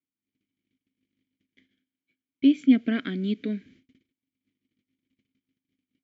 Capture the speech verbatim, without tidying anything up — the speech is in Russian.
Песня про Аниту.